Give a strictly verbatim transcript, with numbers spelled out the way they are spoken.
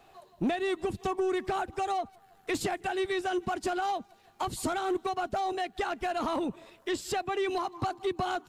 मेरी गुफ्तगू रिकॉर्ड करो, इसे टेलीविजन पर चलाओ, अफसरान को बताओ मैं क्या कह रहा हूं। इससे बड़ी मोहब्बत की बात